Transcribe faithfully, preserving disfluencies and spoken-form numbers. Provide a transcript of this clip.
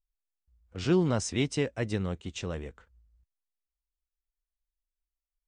Жил на свете одинокий человек.